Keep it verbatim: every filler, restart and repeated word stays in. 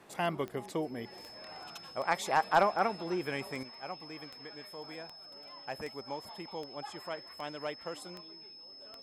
handbook have taught me. Oh, actually, I, I don't. I don't believe in anything. I don't believe in commitment phobia. I think with most people, once you find the right person,